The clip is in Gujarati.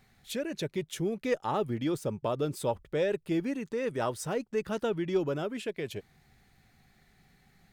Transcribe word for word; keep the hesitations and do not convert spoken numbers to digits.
આશ્ચર્યચકિત છું કે આ વિડિયો સંપાદન સોફ્ટવેર કેવી રીતે વ્યાવસાયિક દેખાતા વીડિયો બનાવી શકે છે.